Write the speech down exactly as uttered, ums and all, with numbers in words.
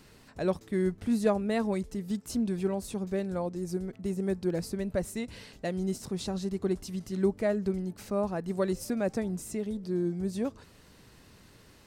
Alors que plusieurs maires ont été victimes de violences urbaines lors des, éme- des émeutes de la semaine passée, la ministre chargée des collectivités locales, Dominique Faure, a dévoilé ce matin une série de mesures